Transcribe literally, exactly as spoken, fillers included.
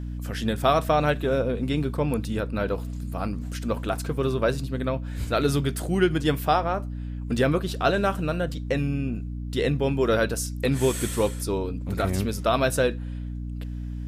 verschiedenen Fahrradfahrern halt äh, entgegengekommen und die hatten halt auch, waren bestimmt auch Glatzköpfe oder so, weiß ich nicht mehr genau, sind alle so getrudelt mit ihrem Fahrrad und die haben wirklich alle nacheinander die N, die N-Bombe oder halt das N-Wort gedroppt, so. Und da okay. dachte ich mir so damals halt,